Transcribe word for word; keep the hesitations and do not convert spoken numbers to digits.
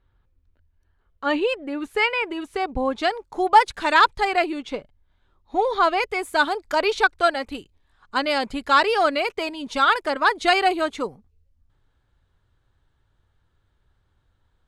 અહીં દિવસે ને દિવસે ભોજન ખૂબ જ ખરાબ થઈ રહ્યું છે. હું હવે તે સહન કરી શકતો નથી અને અધિકારીઓને તેની જાણ કરવા જઈ રહ્યો છું.